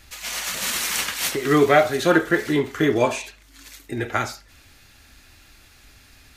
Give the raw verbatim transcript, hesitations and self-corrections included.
Get your rubber out, so it's already pre been pre-washed in the past.